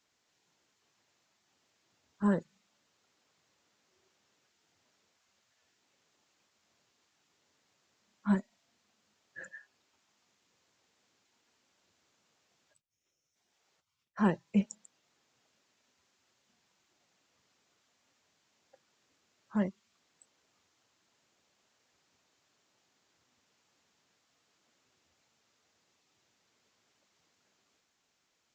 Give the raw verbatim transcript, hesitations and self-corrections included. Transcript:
はい。はい。はい。え、はい。